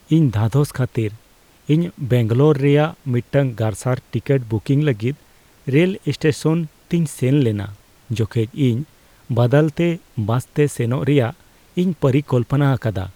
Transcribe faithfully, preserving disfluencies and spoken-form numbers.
ᱤᱧ ᱫᱷᱟᱫᱚᱥ ᱠᱷᱟᱹᱛᱤᱨ ᱤᱧ ᱵᱮᱝᱜᱟᱞᱳᱨ ᱨᱮᱭᱟᱜ ᱢᱤᱫᱴᱟᱝ ᱜᱟᱨᱥᱟᱨ ᱴᱤᱠᱤᱴ ᱵᱩᱠᱤᱝ ᱞᱟᱹᱜᱤᱫ ᱨᱮᱞ ᱥᱴᱮᱥᱚᱱ ᱛᱮᱧ ᱥᱮᱱ ᱞᱮᱱᱟ ᱡᱚᱠᱷᱮᱡ ᱤᱧ ᱵᱟᱫᱟᱞᱛᱮ ᱵᱟᱥᱛᱮ ᱥᱮᱱᱚᱜ ᱨᱮᱭᱟᱜ ᱤᱧ ᱯᱚᱨᱤᱠᱚᱞᱯᱚᱱᱟ ᱟᱠᱟᱫᱟ ᱾